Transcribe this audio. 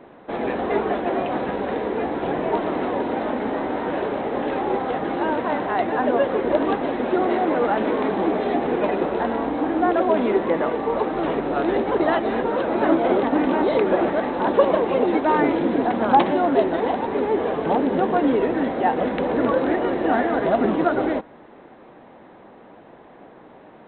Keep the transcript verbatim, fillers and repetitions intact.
はいはい、あの、正面のあの、あの、車の方にいるけど。一番、あの、真正面のね。どこにいる？いや、でも、それとしてはあれはね、やっぱり一番の